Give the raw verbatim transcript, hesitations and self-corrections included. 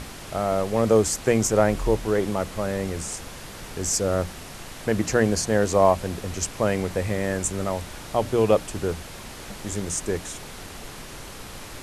Uh, one of those things that I incorporate in my playing is is uh, maybe turning the snares off and, and just playing with the hands, and then I'll I'll build up to the using the sticks.